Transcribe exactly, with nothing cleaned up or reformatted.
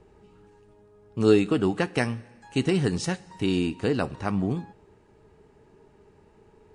Người có đủ các căn, khi thấy hình sắc thì khởi lòng tham muốn.